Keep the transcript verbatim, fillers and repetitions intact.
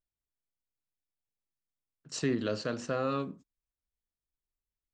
Sí, la salsa,